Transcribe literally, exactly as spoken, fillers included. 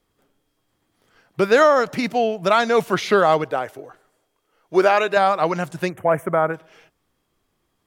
But there are people that I know for sure I would die for. Without a doubt, I wouldn't have to think twice about it.